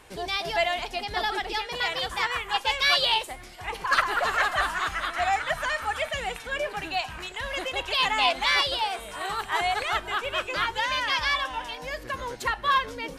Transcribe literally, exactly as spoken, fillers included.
Imaginario, pero es que, que me lo partió mi mamita. No sabe, no ¡que te calles! Pero él no sabe ponerse el vestuario porque mi nombre tiene que, que estar adelante. ¡Que te calles! Adelante, tiene que estar. A mí me cagaron porque el mío es como un chapón, ¿me entiendes?